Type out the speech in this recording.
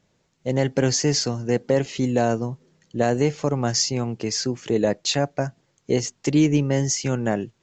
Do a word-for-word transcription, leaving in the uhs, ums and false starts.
En el proceso de perfilado, la deformación que sufre la chapa es tridimensional.